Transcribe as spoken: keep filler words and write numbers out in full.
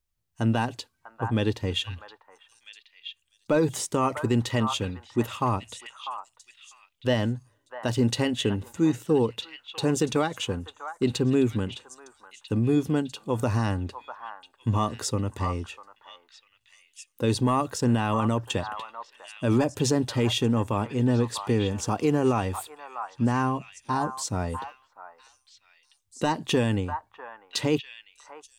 and that of meditation. Both start with intention, with heart. Then, that intention, through thought, turns into action, into movement. The movement of the hand, marks on a page. Those marks are now an object, a representation of our inner experience, our inner life, now outside. That journey, take